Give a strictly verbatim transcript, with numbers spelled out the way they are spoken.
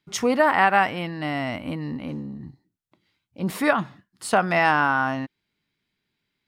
Twitter er der en, en, en, en fyr, som er